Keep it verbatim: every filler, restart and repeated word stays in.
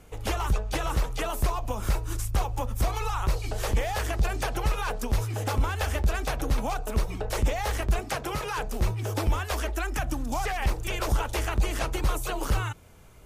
E ela, e ela, e ela sobe, stop, vamos lá. É a retranca de um lado, a mano retranca do outro. É a retranca de um lado, o mano retranca do outro. Tiro, rati, rati, rati, mansa o rã.